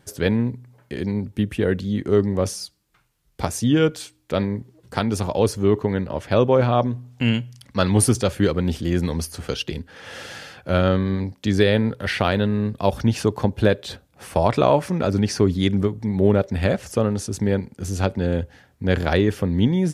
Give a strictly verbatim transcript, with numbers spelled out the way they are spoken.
Wenn in B P R D irgendwas passiert, dann kann das auch Auswirkungen auf Hellboy haben. Mhm. Man muss es dafür aber nicht lesen, um es zu verstehen. Ähm, die Serien erscheinen auch nicht so komplett fortlaufend, also nicht so jeden Monat ein Heft, sondern es ist mehr, es ist halt eine, eine Reihe von Minis.